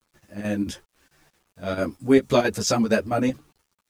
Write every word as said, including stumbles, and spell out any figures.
and uh, we applied for some of that money.